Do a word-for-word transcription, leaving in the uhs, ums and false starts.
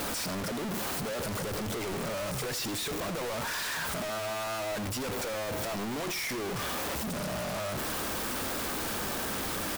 В году, да, там, когда там тоже э, в России все падало, э, где-то там ночью э,